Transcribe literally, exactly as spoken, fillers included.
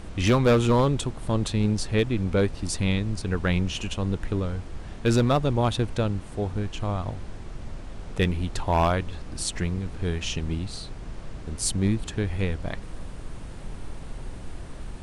Jean Valjean took Fantine's head in both his hands and arranged it on the pillow, as a mother might have done for her child. Then he tied the string of her chemise and smoothed her hair back.